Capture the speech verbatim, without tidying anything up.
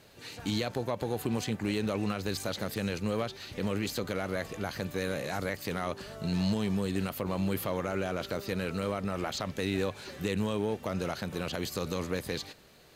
Y ya poco a poco fuimos incluyendo algunas de estas canciones nuevas. Hemos visto que la, la gente ha reaccionado muy, muy, de una forma muy favorable a las canciones nuevas. Nos las han pedido de nuevo cuando la gente nos ha visto dos veces.